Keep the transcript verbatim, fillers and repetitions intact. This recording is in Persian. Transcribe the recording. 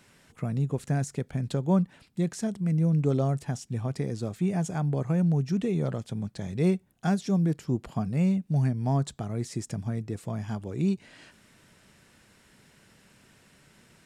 اوکراینی گفته است که پنتاگون صد میلیون دلار تسلیحات اضافی از انبارهای موجود ایالات متحده از جمله توپخانه، مهمات برای سیستم‌های دفاع هوایی